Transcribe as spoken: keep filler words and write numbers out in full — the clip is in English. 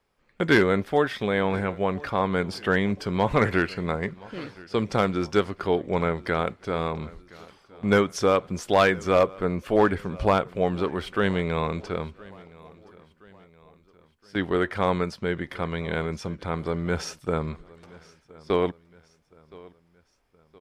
I do. Unfortunately, I only have one comment stream to monitor tonight. Hmm. Sometimes it's difficult when I've got um, notes up and slides up and four different platforms that we're streaming on to see where the comments may be coming in, and sometimes I miss them. So